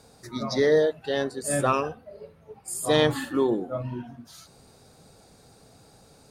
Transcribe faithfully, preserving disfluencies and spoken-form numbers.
Trigère, quinze cents Saint-Flour.